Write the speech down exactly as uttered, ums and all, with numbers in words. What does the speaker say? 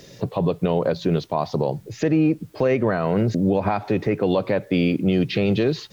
the public know as soon as possible. City playgrounds will have to take a look at the new changes